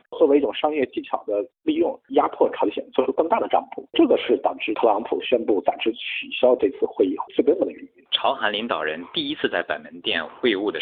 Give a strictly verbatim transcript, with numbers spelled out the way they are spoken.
作为一种商业技巧的利用，压迫朝鲜做出更大的让步，这个是导致特朗普宣布暂时取消这次会议最根本的原因。朝韩领导人第一次在板门店会晤的